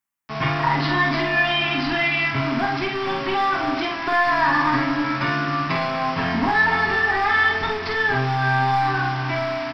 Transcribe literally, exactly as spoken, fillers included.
I tried to reach for you, but you've lost your mind.